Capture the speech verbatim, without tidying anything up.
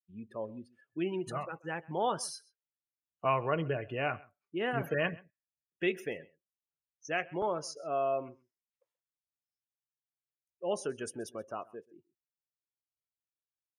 Utah Utes. We didn't even talk no. about Zach Moss. Oh, running back, yeah. Yeah. You a fan? Big fan. Zach Moss um, also just missed my top fifty.